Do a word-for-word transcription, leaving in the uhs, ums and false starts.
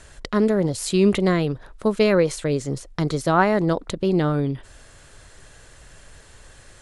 under an assumed name for various reasons and desire not to be known.